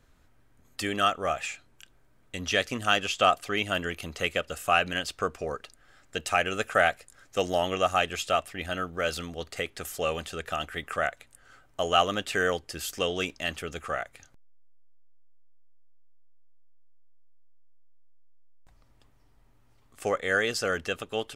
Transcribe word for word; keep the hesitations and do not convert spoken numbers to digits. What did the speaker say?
Do not rush. Injecting Hydra-Stop three hundred can take up to five minutes per port. The tighter the crack, the longer the Hydra-Stop three hundred resin will take to flow into the concrete crack. Allow the material to slowly enter the crack. For areas that are difficult